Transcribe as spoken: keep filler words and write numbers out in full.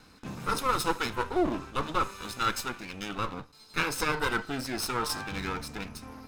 That's what I was hoping for. Ooh, leveled up. I was not expecting a new level. Kinda sad that a Plesiosaurus is gonna go extinct.